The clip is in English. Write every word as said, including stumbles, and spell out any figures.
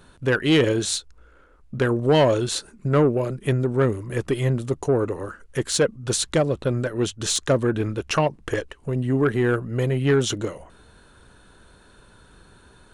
There is, there was no one in the room at the end of the corridor except the skeleton that was discovered in the chalk pit when you were here many years ago.